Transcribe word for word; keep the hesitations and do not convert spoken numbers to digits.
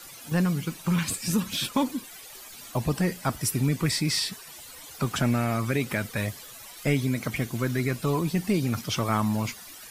Δεν νομίζω ότι μπορώ να στις δώσω. Οπότε από τη στιγμή που εσείς το ξαναβρήκατε, έγινε κάποια κουβέντα για το γιατί έγινε αυτός ο γάμος?